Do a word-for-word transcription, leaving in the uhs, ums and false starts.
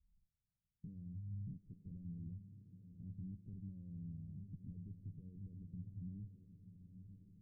نفس الكلام والله. أنا في الميد ترم ما قدرتش كويس برضه في امتحانين.